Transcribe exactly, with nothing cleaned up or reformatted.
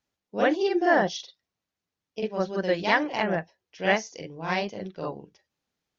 When he emerged, it was with a young Arab dressed in white and gold.